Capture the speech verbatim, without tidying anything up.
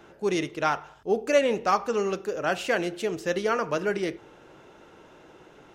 கூறியிருக்கிறார். உக்ரைனின் தாக்குதல்களுக்கு ரஷ்யா நிச்சயம் சரியான பதிலடியை